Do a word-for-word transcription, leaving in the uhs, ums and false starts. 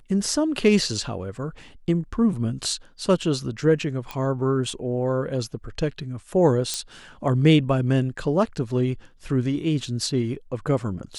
In some cases, however, improvements, such as the dredging of harbors or as the protecting of forests, are made by men collectively through the agency of governments.